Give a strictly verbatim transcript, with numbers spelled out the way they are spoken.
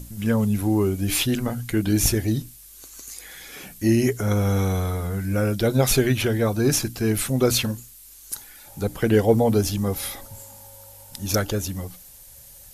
bien au niveau euh, des films que des séries. Et euh, la dernière série que j'ai regardée, c'était Fondation, d'après les romans d'Asimov, Isaac Asimov.